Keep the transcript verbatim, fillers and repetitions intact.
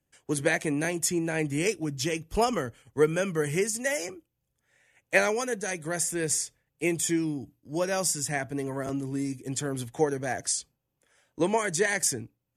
was back in nineteen ninety-eight with Jake Plummer. Remember his name? And I want to digress this into what else is happening around the league in terms of quarterbacks. Lamar Jackson,